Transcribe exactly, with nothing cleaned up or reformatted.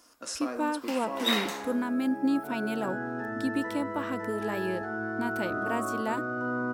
FIFA हौवाफोरनि टुर्नामेन्टनि फाइनेलाव गिबि खेब बाहागो लायो, नाथाय ब्राजिलआ